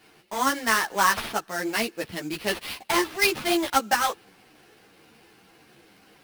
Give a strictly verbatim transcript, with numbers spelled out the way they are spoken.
on that Last Supper night with him, because everything about